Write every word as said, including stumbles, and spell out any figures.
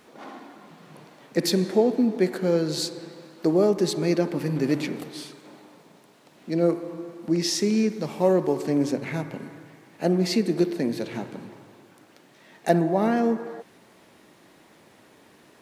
It's important because the world is made up of individuals. You know, we see the horrible things that happen, and we see the good things that happen. And while